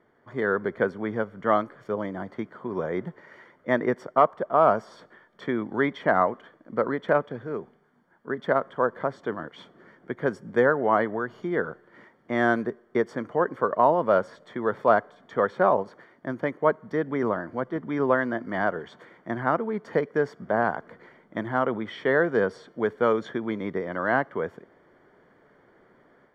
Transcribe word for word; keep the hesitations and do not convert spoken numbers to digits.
here because we have drunk Zillion I T Kool-Aid, and it's up to us to reach out, but reach out to who? Reach out to our customers, because they're why we're here. And it's important for all of us to reflect to ourselves and think, what did we learn? What did we learn that matters? And how do we take this back? And how do we share this with those who we need to interact with?